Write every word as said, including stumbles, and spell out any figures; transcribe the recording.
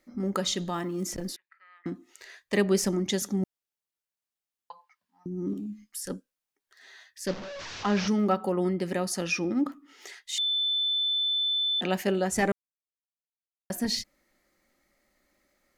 munca și banii, în sensul că trebuie să muncesc mult, să, să ajung acolo unde vreau să ajung. Și la fel la seară asta și